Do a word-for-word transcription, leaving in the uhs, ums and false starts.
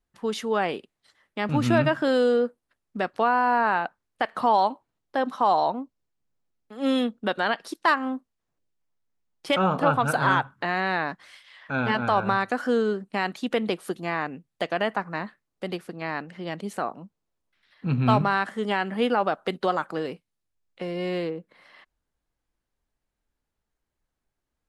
ผู้ช่วยงานผู้อือหือช่วยก็คือแบบว่าจัดของเติมของอืมแบบนั้นอะคิดตังค์เช็ดอ่าอ่าทำความฮะอ่าสะอาดอ่าอ่างานต่ออ่าฮะมาก็คืองานที่เป็นเด็กฝึกงานแต่ก็ได้ตังค์นะเป็นเด็กฝึกงานคืองานที่สองอือหือต่อมาคืองานที่เราแบบเป็นตัวหลักเลยเออ